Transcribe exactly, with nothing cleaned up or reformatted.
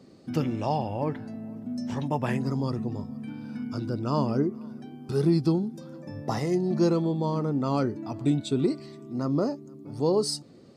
The Lord ரொம்ப பயங்கரமா இருக்குமா. அந்த நாள் பெரிதும் பயங்கரமான நாள் அப்படின்னு சொல்லி நம்ம வேர்ஸ்